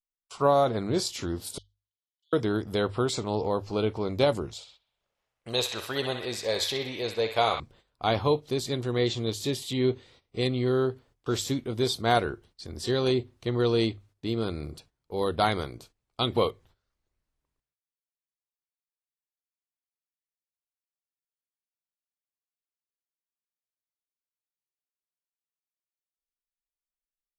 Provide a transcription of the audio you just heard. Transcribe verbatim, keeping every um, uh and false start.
fraud, and mistruths to further their personal or political endeavors. Mister Freeman is as shady as they come. I hope this information assists you in your pursuit of this matter. Sincerely, Kimberly Diamond, or Diamond, unquote.